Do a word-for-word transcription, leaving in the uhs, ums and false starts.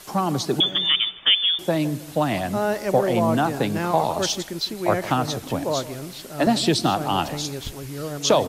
promise that thing plan uh, for a nothing now, cost course, or consequence. Uh, and that's just not honest. So